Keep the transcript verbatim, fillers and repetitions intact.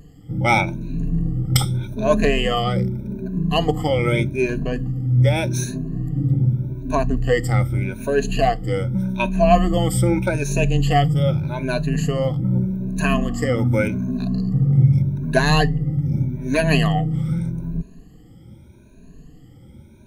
Wow. Okay, y'all. I'm gonna call it right there, but that's Poppy Playtime for you. The first chapter. I'm probably gonna soon play the second chapter. I'm not too sure. Time will tell, but God damn.